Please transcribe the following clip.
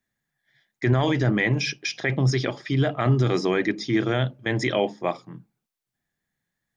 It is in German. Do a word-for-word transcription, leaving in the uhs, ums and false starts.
Genau wie der Mensch strecken sich auch viele andere Säugetiere, wenn sie aufwachen.